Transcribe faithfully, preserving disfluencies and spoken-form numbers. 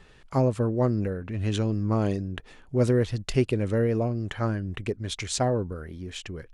Oliver wondered in his own mind whether it had taken a very long time to get Mister Sowerberry used to it.